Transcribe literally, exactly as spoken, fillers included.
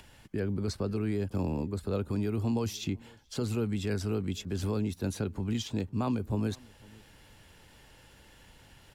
jakby gospodaruje tą gospodarką nieruchomości, co zrobić, jak zrobić, by zwolnić ten cel publiczny. Mamy pomysł.